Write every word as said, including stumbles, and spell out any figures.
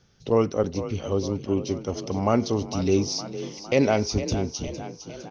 stalled R D P housing project after months of delays and uncertainty.